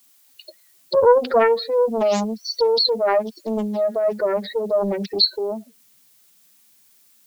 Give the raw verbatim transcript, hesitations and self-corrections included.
The old Garfield name still survives in the nearby Garfield Elementary School.